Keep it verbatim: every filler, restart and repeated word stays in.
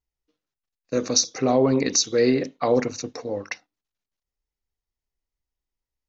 that was ploughing its way out of the port.